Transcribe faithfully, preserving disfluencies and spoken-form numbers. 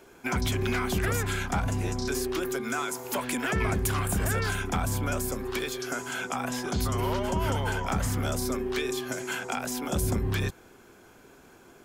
Out your nostrils, I hit the spliff and now it's fucking up my tonsils. I smell some bitch, huh? I sip some. I smell some bitch, huh? I smell some bitch.